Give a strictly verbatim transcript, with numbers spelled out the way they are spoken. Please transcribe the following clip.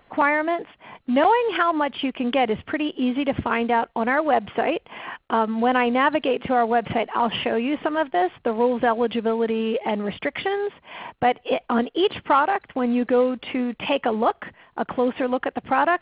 requirements, knowing how much you can get is pretty easy to find out on our website. Um, when I navigate to our website, I'll show you some of this, the rules, eligibility, and restrictions. But it, on each product, when you go to take a look, a closer look at the product,